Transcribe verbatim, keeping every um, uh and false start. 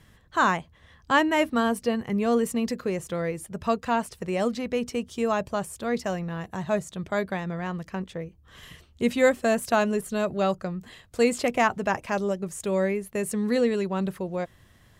Hi, I'm Maeve Marsden and you're listening to Queer Stories, the podcast for the L G B T Q I plus storytelling night I host and program around the country. If you're a first-time listener, welcome. Please check out the back catalogue of stories. There's some really, really wonderful work.